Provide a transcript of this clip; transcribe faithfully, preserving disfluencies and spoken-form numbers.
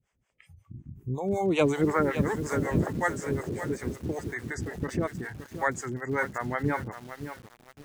Ну, я замерзаю руки, замерзаю пальцы, замерзаю толстые тестовые площадки, пальцы замерзают там моментом.